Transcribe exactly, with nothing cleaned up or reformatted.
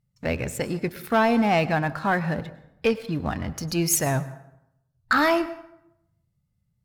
Vegas said you could fry an egg on a car hood if you wanted to do so. I